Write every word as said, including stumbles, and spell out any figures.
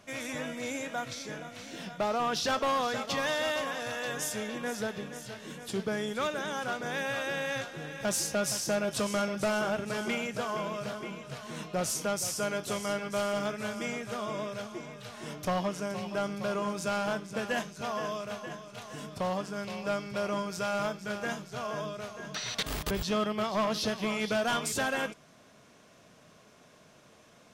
میبخشه برا شبایی که سینه زدی تو بین الحرمه. دست از سر تو من بر نمیدارم، دست از سر تو من بر نمیدارم. تا زندم به روزت بدهکارم، تا زندم به روزت بدهکارم. به جرم عاشقی برم سرت